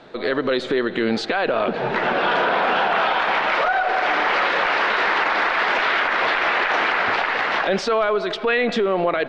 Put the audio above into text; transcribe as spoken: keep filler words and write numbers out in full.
Everybody's favorite goon, Skydog. And so I was explaining to him what I'd